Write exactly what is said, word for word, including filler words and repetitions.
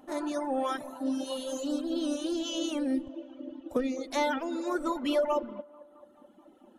الرحيم قل أعوذ برب